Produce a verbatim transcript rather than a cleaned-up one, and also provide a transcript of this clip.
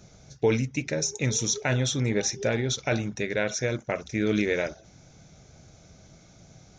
políticas en sus años universitarios al integrarse al Partido Liberal.